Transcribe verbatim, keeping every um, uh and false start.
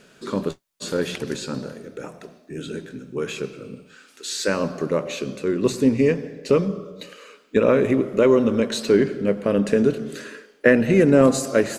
conversation every Sunday about the music and the worship and the sound production too. Listening here, Tim, you know, he, they were in the mix too, no pun intended. And he announced a